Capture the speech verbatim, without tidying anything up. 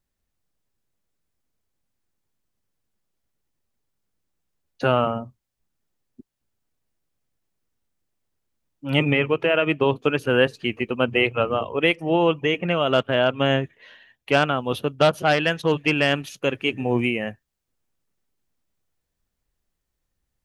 अच्छा। ये मेरे को तो यार अभी दोस्तों ने सजेस्ट की थी तो मैं देख रहा था, और एक वो देखने वाला था यार मैं, क्या नाम है उसका, the silence of the lamps करके एक मूवी है।